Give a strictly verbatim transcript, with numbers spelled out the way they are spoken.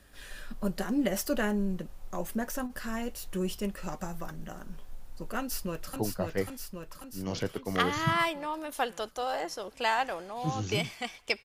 Und dann lässt du deine Aufmerksamkeit durch den Körper wandern. So ganz neutral. Con café. No sé tú cómo ves. Ay, no, me faltó todo eso, claro, no. que